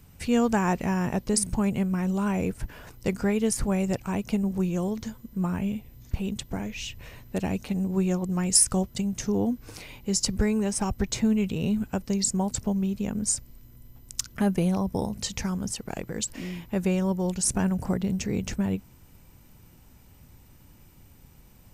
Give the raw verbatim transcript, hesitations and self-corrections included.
feel that uh, at this point in my life, the greatest way that I can wield my paintbrush, that I can wield my sculpting tool, is to bring this opportunity of these multiple mediums available to trauma survivors, mm. available to spinal cord injury, traumatic